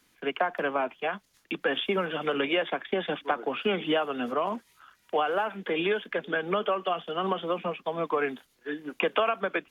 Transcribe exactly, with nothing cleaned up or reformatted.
δικά κρεβάτια υπερσύγχρονης τεχνολογίας αξίας επτακόσιες χιλιάδες ευρώ που αλλάζουν τελείως η καθημερινότητα όλων των ασθενών μας εδώ στο νοσοκομείο Κορίνθου. Και τώρα με